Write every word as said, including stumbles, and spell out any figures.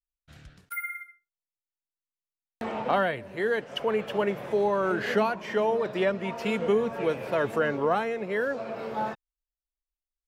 All right, here at twenty twenty-four SHOT Show at the M D T booth with our friend Ryan here.